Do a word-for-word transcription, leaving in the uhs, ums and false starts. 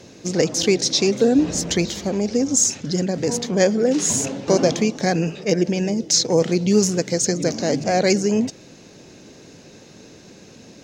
Like street children, street families, gender-based violence, so that we can eliminate or reduce the cases that are rising.